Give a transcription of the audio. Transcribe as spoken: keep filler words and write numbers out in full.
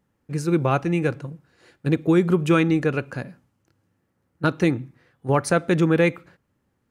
किसी से कोई बात ही नहीं करता हूँ, मैंने कोई ग्रुप ज्वाइन नहीं कर रखा है, नथिंग। व्हाट्सएप पे जो मेरा एक